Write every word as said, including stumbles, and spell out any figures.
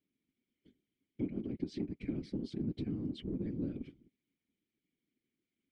But I'd like to see the castles in the towns where they live.